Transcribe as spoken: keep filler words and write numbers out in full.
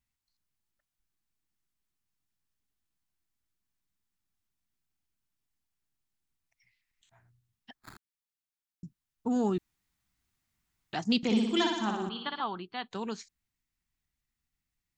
Uy, es mi película favorita, favorita de todos los